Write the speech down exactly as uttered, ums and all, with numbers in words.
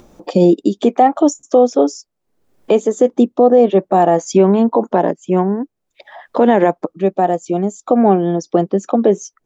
Ok, ¿y qué tan costosos es ese tipo de reparación en comparación con las rap- reparaciones como en los puentes conven-